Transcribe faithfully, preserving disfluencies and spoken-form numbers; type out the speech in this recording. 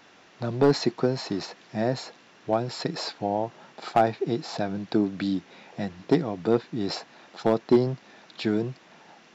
Number Sequence is S one six four five eight seven two B and date of birth is fourteen June